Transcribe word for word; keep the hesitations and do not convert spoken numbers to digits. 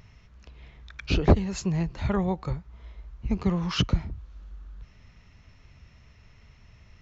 железная дорога игрушка